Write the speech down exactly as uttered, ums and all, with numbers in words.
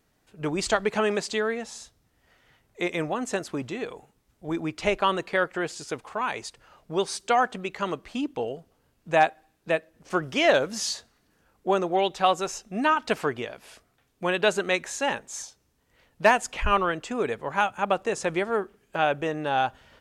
Do we start becoming mysterious? In one sense, we do. We, we take on the characteristics of Christ. We'll start to become a people that, that forgives when the world tells us not to forgive, when it doesn't make sense. That's counterintuitive. Or how, how about this? Have you ever uh, been uh,